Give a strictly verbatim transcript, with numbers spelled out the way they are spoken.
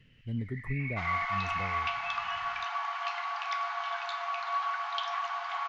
Then the good queen died and was buried.